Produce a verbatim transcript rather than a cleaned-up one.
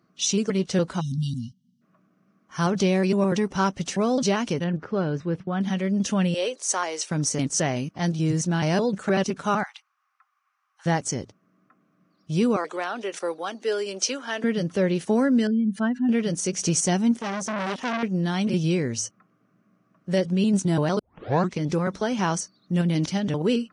Shigeru Tokomi. How dare you order Paw Patrol jacket and clothes with one hundred twenty-eight size from Sensei and use my old credit card? That's it. You are grounded for one billion two hundred thirty-four million five hundred sixty-seven thousand eight hundred ninety years. That means no L Park Indoor Playhouse, no Nintendo Wii,